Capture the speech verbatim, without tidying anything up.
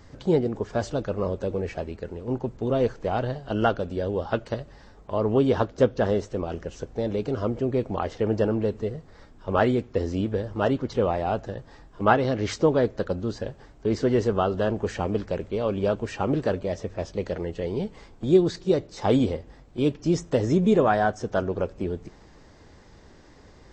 लड़कियाँ जिनको फैसला करना होता है कि उन्हें शादी करनी, उनको पूरा इख्तियार है, अल्लाह का दिया हुआ हक है और वो ये हक जब चाहे इस्तेमाल कर सकते हैं। लेकिन हम चूंकि एक माशरे में जन्म लेते हैं, हमारी एक तहजीब है, हमारी कुछ रिवायात हैं, हमारे यहाँ रिश्तों का एक तकद्दुस है, तो इस वजह से वालिदैन को शामिल करके, औलिया को शामिल करके ऐसे फैसले करने चाहिए। ये उसकी अच्छाई है। एक चीज़ तहजीबी रिवायात से ताल्लुक़ रखती होती